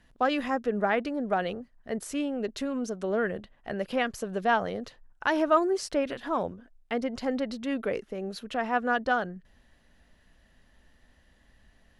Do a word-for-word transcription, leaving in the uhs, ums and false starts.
While you have been riding and running, and seeing the tombs of the learned, and the camps of the valiant, I have only stayed at home, and intended to do great things which I have not done.